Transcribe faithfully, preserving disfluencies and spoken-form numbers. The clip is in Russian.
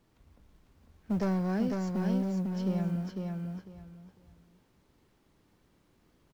Давай, давай сменим тему.